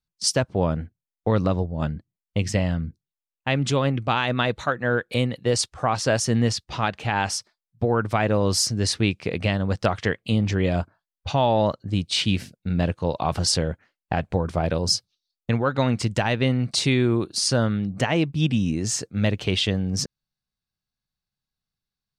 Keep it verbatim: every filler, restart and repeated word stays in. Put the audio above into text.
Step one, or Level one exam. I'm joined by my partner in this process, in this podcast, Board Vitals, this week, again, with Doctor Andrea Paul, the Chief Medical Officer at Board Vitals. And we're going to dive into some diabetes medications.